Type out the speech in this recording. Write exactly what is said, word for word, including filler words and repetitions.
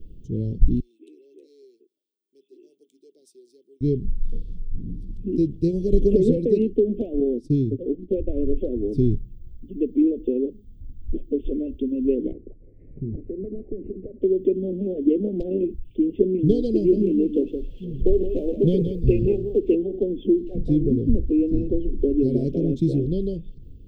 O sea, y me tenga un poquito de paciencia porque te, tengo que reconocerte. Quiero pedirte un favor, sí. un verdadero favor. Sí. Yo te pido a todas las personas que me deban. Hacerme la consulta, pero que no nos vayamos más de quince minutos, no, no, no, diez minutos. O sea, por favor, no, no, no, tengo, no. tengo consulta. Sí, pero, no estoy en el consultorio. Agradezco muchísimo. No, no.